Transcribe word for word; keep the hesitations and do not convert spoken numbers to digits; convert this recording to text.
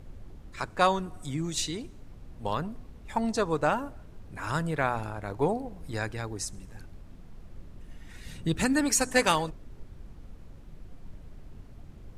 가까운 이웃이 먼 형제보다 나으니라 라고 이야기하고 있습니다. 이 팬데믹 사태 가운데